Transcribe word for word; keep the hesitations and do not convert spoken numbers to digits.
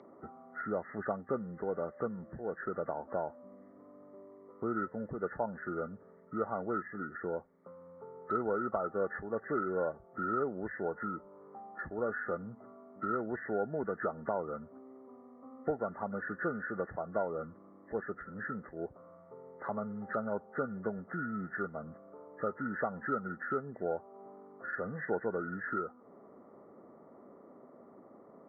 需要附上更多的、更迫切的祷告。卫理公会的创始人约翰卫斯理说：“给我一百个除了罪恶别无所惧，除了神别无所慕的讲道人，不管他们是正式的传道人或是平信徒，他们将要震动地狱之门，在地上建立天国。神所做的一切